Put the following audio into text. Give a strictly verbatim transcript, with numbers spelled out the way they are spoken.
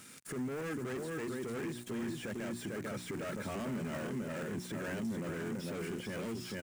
For more great space stories, please check out supercuster dot com and our, our Instagram and other social channels.